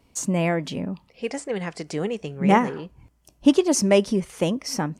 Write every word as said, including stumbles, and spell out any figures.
snared you. He doesn't even have to do anything, really. No. He can just make you think something.